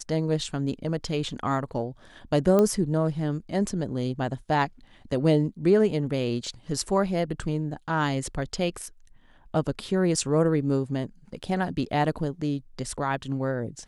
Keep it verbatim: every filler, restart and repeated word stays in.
distinguished from the imitation article by those who know him intimately by the fact that when really enraged, his forehead between the eyes partakes of a curious rotary movement that cannot be adequately described in words.